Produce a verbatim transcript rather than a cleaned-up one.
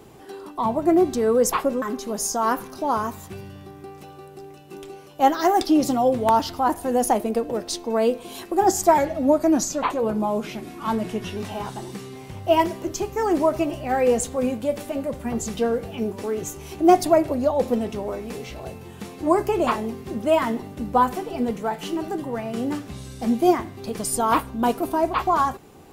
All we're going to do is put it onto a soft cloth. And I like to use an old washcloth for this. I think it works great. We're going to start working a circular motion on the kitchen cabinet. And particularly work in areas where you get fingerprints, dirt, and grease. And that's right where you open the door usually. Work it in, then buff it in the direction of the grain, and then take a soft microfiber cloth